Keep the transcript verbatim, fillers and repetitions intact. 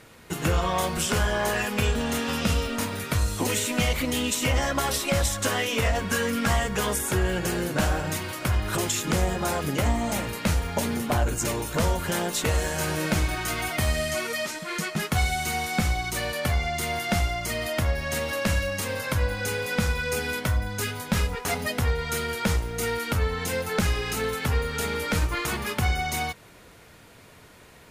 Dobrze mi, uśmiechnij się, masz jeszcze jednego syna. Choć nie ma mnie, on bardzo kocha cię.